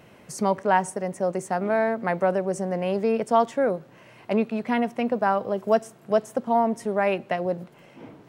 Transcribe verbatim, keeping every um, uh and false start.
Smoke lasted until December. My brother was in the Navy. It's all true. And you, you kind of think about, like, what's, what's the poem to write that would